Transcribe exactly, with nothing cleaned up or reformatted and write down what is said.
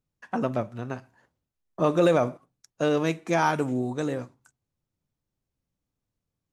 อารมณ์แบบนั้นอ่ะเออก็เลยแบบเออไม่กล้าดูก็เลยแบบ